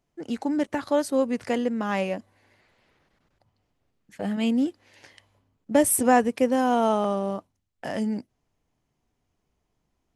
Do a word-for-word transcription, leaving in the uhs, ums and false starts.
يكون مرتاح خالص وهو بيتكلم معايا. فاهماني؟ بس بعد كده،